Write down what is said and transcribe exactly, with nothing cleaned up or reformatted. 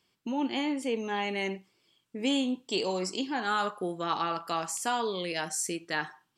mun ensimmäinen vinkki olisi ihan alkuun vaan alkaa sallia sitä